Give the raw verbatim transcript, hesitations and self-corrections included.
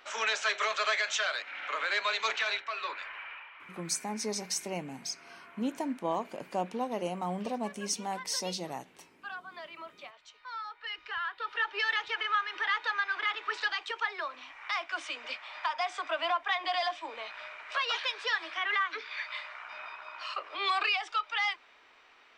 Fune, stai pronta ad agganciare. Proveremo a rimorchiare il pallone. Circumstàncies extremes, ni tampoc que aplegarem a un dramatisme exagerat. Provano a rimorchiarci. Oh, peccato, proprio ora che avevamo imparato a manovrare questo vecchio pallone. Ecco, Cindy, adesso proverò a prendere la fune. Fai attenzione, Caroline. Non riesco a prendere.